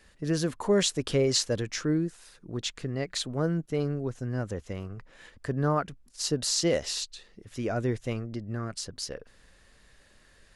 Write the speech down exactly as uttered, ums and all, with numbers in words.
It is of course the case that a truth which connects one thing with another thing could not subsist if the other thing did not subsist.